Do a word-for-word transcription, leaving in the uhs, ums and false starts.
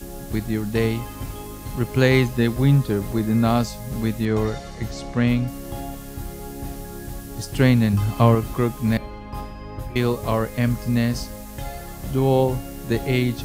with your day. Replace the winter within us with your spring. Straighten our crookedness, fill our emptiness. Do all the age